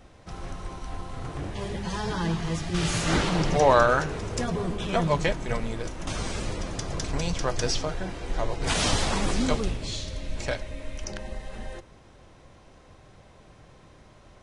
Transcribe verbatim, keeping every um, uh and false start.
An ally has been slain. Or... Nope, okay, we don't need it. Can we interrupt this fucker? Probably. Nope. Okay.